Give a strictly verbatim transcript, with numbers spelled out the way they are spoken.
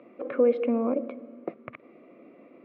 question right.